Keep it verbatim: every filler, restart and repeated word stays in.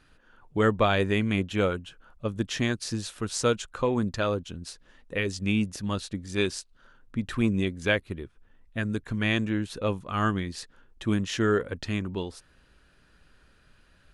whereby they may judge of the chances for such co-intelligence as needs must exist between the executive and the commanders of armies to ensure attainable